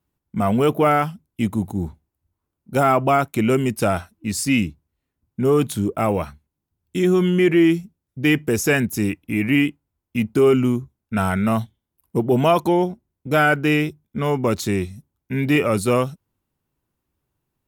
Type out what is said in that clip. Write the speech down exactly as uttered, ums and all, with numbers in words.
ma nwekwa ikuku ga-agba kilomita isii n'otu awa. Ihu mmiri dị pesenti iri itoolu na anọ. Okpomọkụ ga-adị n'ụbọchị ndị ọzọ